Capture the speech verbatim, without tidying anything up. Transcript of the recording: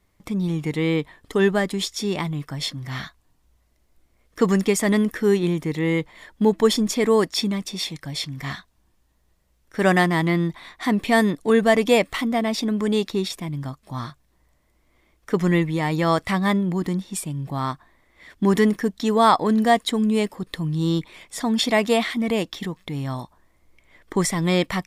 같은 일들을 돌봐주시지 않을 것인가? 그분께서는 그 일들을 못 보신 채로 지나치실 것인가? 그러나 나는 한편 올바르게 판단하시는 분이 계시다는 것과 그분을 위하여 당한 모든 희생과 모든 극기와 온갖 종류의 고통이 성실하게 하늘에 기록되어 보상을 받게